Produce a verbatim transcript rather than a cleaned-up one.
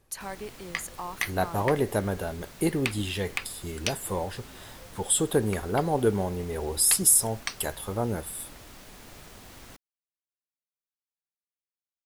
La parole est à Madame Élodie Jacquier-Laforge, pour soutenir l'amendement numéro six cent quatre-vingt-neuf.